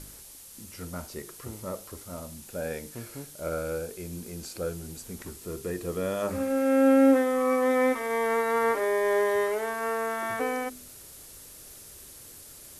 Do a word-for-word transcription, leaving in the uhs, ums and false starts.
dramatic, prof- mm. profound playing mm-hmm. uh, in, in slow movements. Think of uh, Beethoven.